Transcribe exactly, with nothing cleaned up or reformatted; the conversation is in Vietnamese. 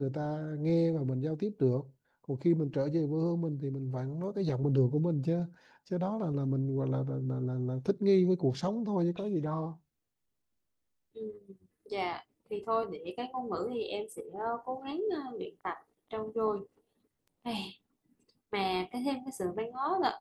người ta nghe và mình giao tiếp được. Còn khi mình trở về quê hương mình thì mình phải nói cái giọng bình thường của mình chứ. Chứ đó là là mình gọi là là, là, là, là thích nghi với cuộc sống thôi chứ có gì đâu. Ừ, dạ, thì thôi để cái ngôn ngữ thì em sẽ cố gắng uh, luyện tập trau dồi. Mà cái thêm cái sự văn hóa đó